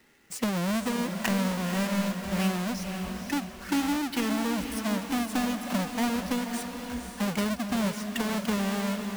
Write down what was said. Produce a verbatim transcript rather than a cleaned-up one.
Segundo and news, the freelance journalists and insights on politics, identity, storytelling,